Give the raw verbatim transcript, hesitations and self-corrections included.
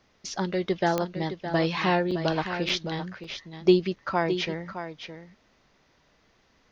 is under development by Hari Balakrishnan, David Karger,